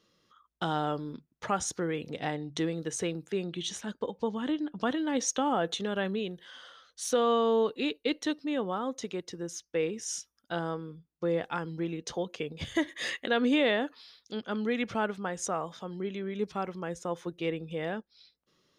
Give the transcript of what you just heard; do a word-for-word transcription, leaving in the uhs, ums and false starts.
um, prospering and doing the same thing, you're just like, but, but why didn't why didn't I start? You know what I mean? So it, it took me a while to get to this space um, where I'm really talking. And I'm here. Mm, I'm really proud of myself. I'm really, really proud of myself for getting here.